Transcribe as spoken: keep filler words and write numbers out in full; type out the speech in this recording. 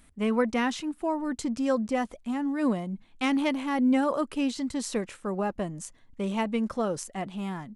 They were dashing forward to deal death and ruin, and had had no occasion to search for weapons. They had been close at hand.